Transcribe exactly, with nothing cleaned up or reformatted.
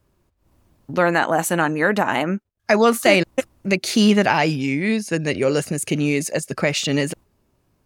learn that lesson on your dime. I will say the key that I use and that your listeners can use as the question is,